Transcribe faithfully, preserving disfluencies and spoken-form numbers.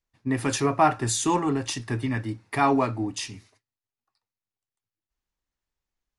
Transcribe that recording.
Ne faceva parte solo la cittadina di Kawaguchi.